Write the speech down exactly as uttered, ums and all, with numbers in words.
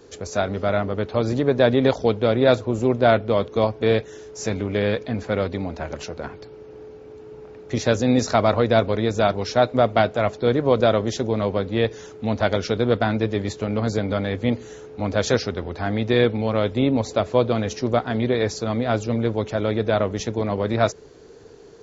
به سر میبرن و به تازگی به دلیل خودداری از حضور در دادگاه به سلول انفرادی منتقل شدند. پیش از این نیز خبرهایی درباره ضرب و شتم و بدرفتاری با دراویش گناه‌آبادی منتقل شده به بند دویست و نه زندان اوین منتشر شده بود. حمید مرادی، مصطفی دانشجو و امیر اسلامی از جمله وکلای دراویش گناه‌آبادی هستند.